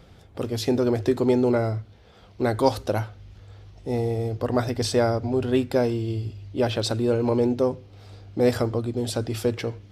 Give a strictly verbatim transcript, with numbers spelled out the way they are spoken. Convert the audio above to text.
porque siento que me estoy comiendo una, una costra. Eh, por más de que sea muy rica y, y haya salido en el momento, me deja un poquito insatisfecho.